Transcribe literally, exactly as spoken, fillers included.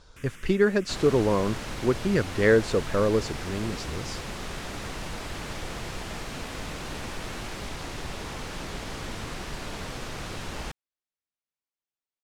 If Peter had stood alone, would he have dared so perilous a dream as this?